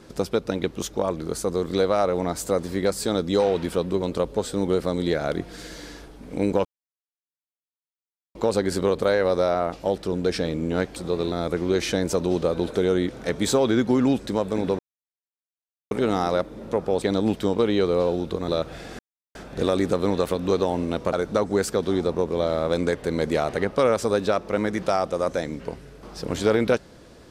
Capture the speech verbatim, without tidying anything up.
L'aspetto anche più squallido è stato rilevare una stratificazione di odi fra due contrapposti nuclei familiari, un qualcosa che si protraeva da oltre un decennio, esito della recrudescenza dovuta ad ulteriori episodi, di cui l'ultimo avvenuto a proposito che nell'ultimo periodo aveva avuto nella, della lite avvenuta fra due donne, da cui è scaturita proprio la vendetta immediata, che però era stata già premeditata da tempo. Siamo riusciti a rintracciare